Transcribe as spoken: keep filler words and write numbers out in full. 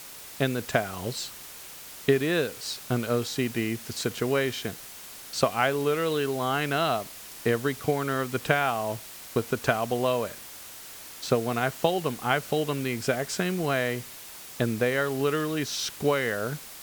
and the towels, it is an O C D situation. So I literally line up every corner of the towel with the towel below it. So when I fold them, I fold them the exact same way, and they are literally square